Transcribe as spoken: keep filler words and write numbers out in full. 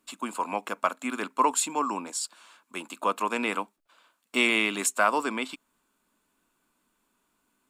México informó que a partir del próximo lunes veinticuatro de enero, el Estado de México